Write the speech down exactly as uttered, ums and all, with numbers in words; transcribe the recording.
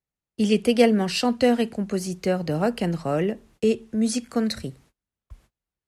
Il est également chanteur et compositeur de rock 'n' roll et musique country.